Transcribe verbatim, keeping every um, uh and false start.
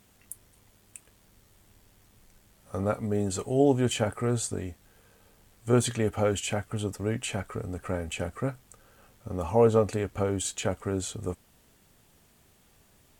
And that means that all of your chakras, the vertically opposed chakras of the root chakra and the crown chakra, and the horizontally opposed chakras of the